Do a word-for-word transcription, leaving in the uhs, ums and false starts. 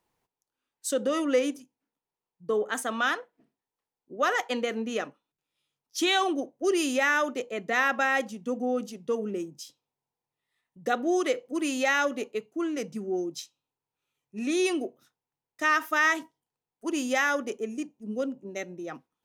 so dow leydi dow asaman wala e nder ndiyam cewngu ɓuri yawde e daabaji dogoji dow leydi gaɓuure ɓuri yawde e kulle diwoji liingu kaafahi ɓuri yawde e liɗɗi gonɗi nder ndiyam